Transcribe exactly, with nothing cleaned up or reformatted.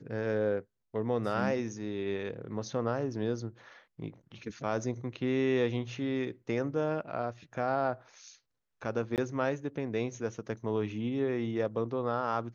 é, Sim. hormonais e emocionais mesmo, e que fazem com que a gente tenda a ficar cada vez mais dependentes dessa tecnologia e abandonar hábitos